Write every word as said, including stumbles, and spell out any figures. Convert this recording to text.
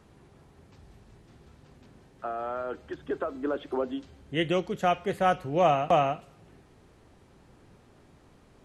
आ, किसके साथ गिला शिकवा जी? ये जो कुछ आपके साथ हुआ